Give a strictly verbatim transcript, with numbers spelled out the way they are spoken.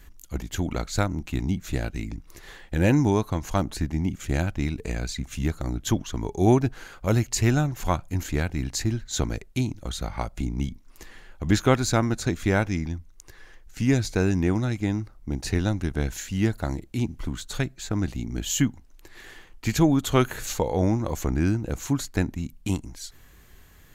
og de to lagt sammen giver ni fjerdedele. En anden måde at komme frem til de ni fjerdedele er at sige fire gange to, som er otte, og lægge tælleren fra en fjerdedel til, som er en, og så har vi ni. Og vi skal gøre det samme med tre fjerdedele. fire er stadig nævner igen, men tælleren vil være fire gange en plus tre, som er lig med syv. De to udtryk for oven og for neden er fuldstændig ens.